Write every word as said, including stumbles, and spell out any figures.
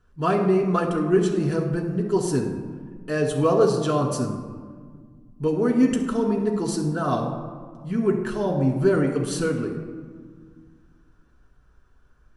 My name might originally have been Nicholson, as well as Johnson. But were you to call me Nicholson now, you would call me very absurdly.